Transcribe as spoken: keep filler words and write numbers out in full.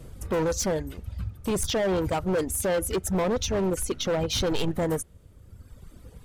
Bulletin. The Australian government says it's monitoring the situation in Venezuela.